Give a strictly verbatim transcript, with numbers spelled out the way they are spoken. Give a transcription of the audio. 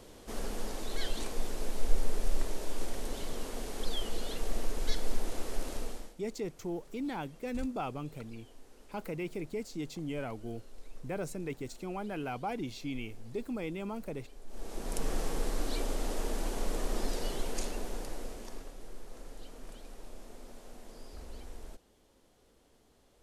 Ya ce, to ina ganin babanka ne. Haka dai kirkeci ya cinye rago. Darasin da ke cikin wannan labari shine duk mai neman ka da